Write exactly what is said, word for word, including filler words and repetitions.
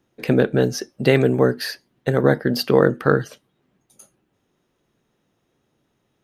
commitments, Damon works in a record store in Perth.